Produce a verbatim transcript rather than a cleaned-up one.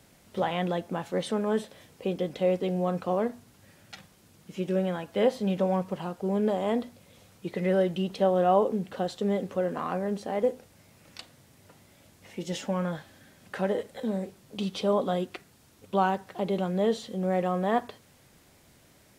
bland like my first one was, paint the entire thing one color. If you're doing it like this and you don't want to put hot glue in the end, you can really detail it out and custom it and put an auger inside it. If you just want to cut it or detail it like black I did on this and red on that,